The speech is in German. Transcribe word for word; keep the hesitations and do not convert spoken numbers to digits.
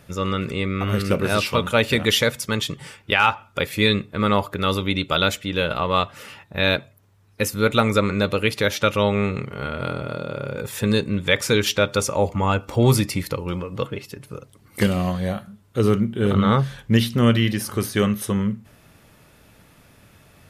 sondern eben ich glaub, erfolgreiche schon, ja. Geschäftsmenschen. Ja, bei vielen immer noch, genauso wie die Ballerspiele, aber äh, es wird langsam in der Berichterstattung, äh, findet ein Wechsel statt, dass auch mal positiv darüber berichtet wird. Genau, ja. Also ähm, nicht nur die Diskussion zum